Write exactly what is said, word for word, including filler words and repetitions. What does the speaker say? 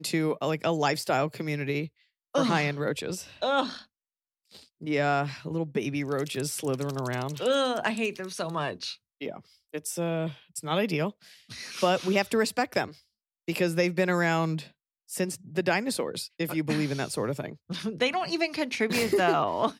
to a, like a lifestyle community for high end roaches. Ugh. Yeah, little baby roaches slithering around. Ugh, I hate them so much. Yeah, it's uh, it's not ideal, but we have to respect them because they've been around since the dinosaurs, if you believe in that sort of thing. They don't even contribute, though.